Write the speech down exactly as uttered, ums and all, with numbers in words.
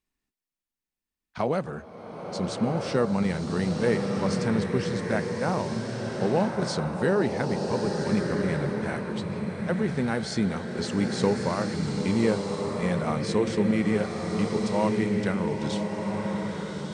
However, some small sharp money on Green Bay plus ten pushes back down, along with some very heavy public money coming in on the Packers. Everything I've seen out this week so far in the media and on social media, people talking, general just